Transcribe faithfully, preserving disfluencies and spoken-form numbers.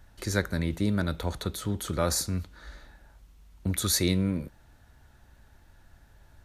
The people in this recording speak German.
wie gesagt, eine Idee meiner Tochter zuzulassen, um zu sehen,